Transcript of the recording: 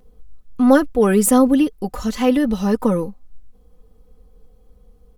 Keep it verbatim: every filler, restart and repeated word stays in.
মই পৰি যাওঁ বুলি ওখ ঠাইলৈ ভয় কৰোঁ।